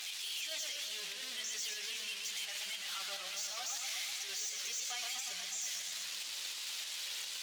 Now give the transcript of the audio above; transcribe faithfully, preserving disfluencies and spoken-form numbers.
Because you don't necessarily need to have manpower or resource to satisfy customers.